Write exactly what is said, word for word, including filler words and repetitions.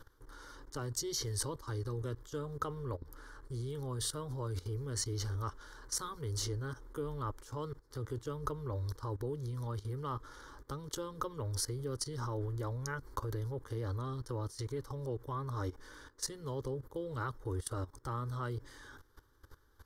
就係之前所提到嘅張金龍以外傷害險嘅事情啊。三年前呢，姜立春就叫張金龍投保意外險啦。等張金龍死咗之後，又呃佢哋屋企人啦，就話自己通過關係先攞到高額賠償，但係